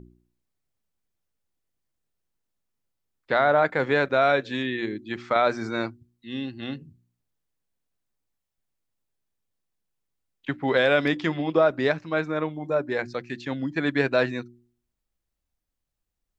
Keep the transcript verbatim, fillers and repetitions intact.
Caraca, verdade, de fases, né? Uhum. Tipo, era meio que um mundo aberto, mas não era um mundo aberto, só que tinha muita liberdade dentro.